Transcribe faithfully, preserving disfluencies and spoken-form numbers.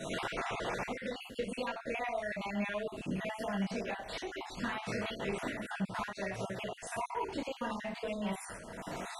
to be out there, and I know you guys don't want to take up too much time to make research on projects or get excited to do when I'm doing this